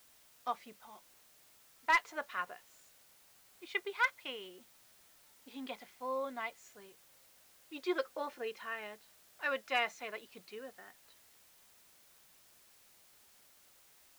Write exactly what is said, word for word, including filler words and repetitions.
Off you pop. Back to the palace. You should be happy. You can get a full night's sleep. You do look awfully tired. I would dare say that you could do with it.